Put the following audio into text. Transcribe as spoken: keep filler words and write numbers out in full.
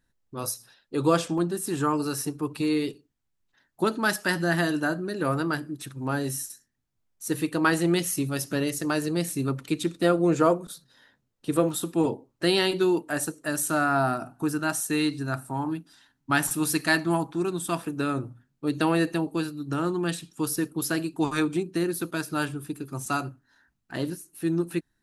Nossa, eu gosto muito desses jogos assim, porque quanto mais perto da realidade, melhor, né? Mais, tipo, mais. Você fica mais imersivo, a experiência é mais imersiva. Porque, tipo, tem alguns jogos que, vamos supor, tem ainda essa, essa coisa da sede, da fome, mas se você cai de uma altura, não sofre dano. Ou então ainda tem uma coisa do dano, mas tipo, você consegue correr o dia inteiro e seu personagem não fica cansado. Aí você fi- não fica